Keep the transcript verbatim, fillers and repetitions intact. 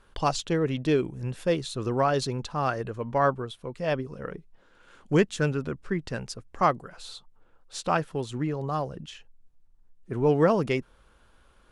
posterity do in face of the rising tide of a barbarous vocabulary, which, under the pretense of progress, stifles real knowledge? It will relegate